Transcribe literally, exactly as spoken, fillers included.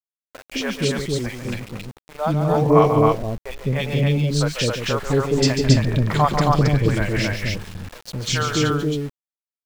ships within, not go up in any such carefully intended, contemplated fashion. Ensure